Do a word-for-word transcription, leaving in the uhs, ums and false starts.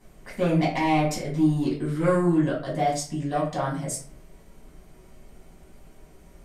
then add the role that the lockdown has